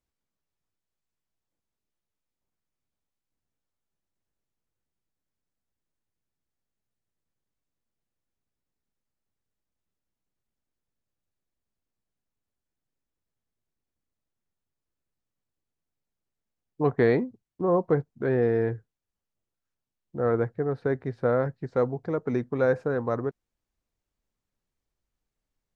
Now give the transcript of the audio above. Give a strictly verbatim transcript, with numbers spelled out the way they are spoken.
Ok, no, pues eh, la verdad es que no sé, quizás, quizás busque la película esa de Marvel.